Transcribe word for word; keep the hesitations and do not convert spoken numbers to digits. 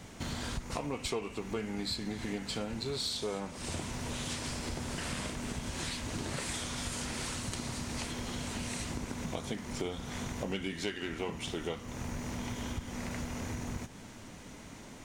I'm not sure that there have been any significant changes. Uh, I think the, I mean, the executive's obviously got